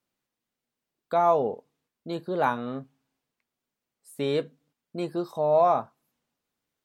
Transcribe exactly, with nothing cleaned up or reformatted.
เก้านี่คือหลังสิบนี่คือคอ